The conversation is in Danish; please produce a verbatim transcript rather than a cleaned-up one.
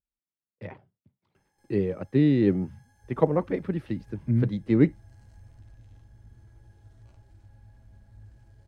Ja. Øh, og det, øh, det kommer nok bag på de fleste, mm. fordi det er jo ikke